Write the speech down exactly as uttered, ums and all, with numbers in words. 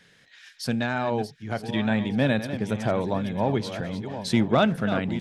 So now you have to do ninety minutes because that's how long you always train. So you run for ninety